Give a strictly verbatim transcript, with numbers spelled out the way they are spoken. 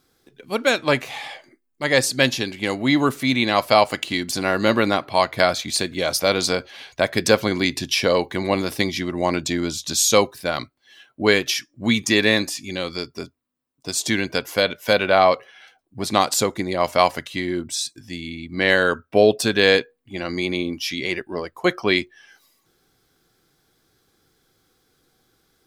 What about like, like I mentioned, you know, we were feeding alfalfa cubes, and I remember in that podcast you said yes, that is a that could definitely lead to choke, and one of the things you would want to do is to soak them, which we didn't. You know, the the the student that fed fed it out was not soaking the alfalfa cubes. The mare bolted it, you know, meaning she ate it really quickly.